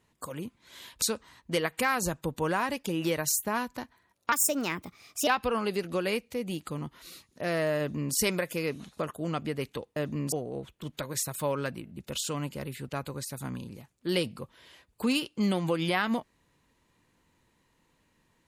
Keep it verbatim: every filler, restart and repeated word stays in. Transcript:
della casa popolare che gli era stata assegnata. Si aprono le virgolette e dicono eh, sembra che qualcuno abbia detto eh, oh, tutta questa folla di, di persone che ha rifiutato questa famiglia. Leggo: qui non vogliamo